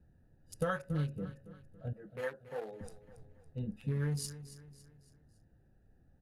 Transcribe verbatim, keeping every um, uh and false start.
Stark naked, under bare poles, in purest